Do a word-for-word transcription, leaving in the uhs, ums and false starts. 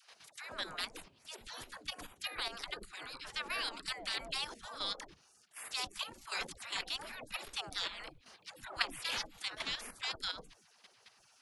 For a moment, you saw something stirring in a corner of the room and then behold, stacking forth, dragging her dressing gown, and for which she had somehow struggled.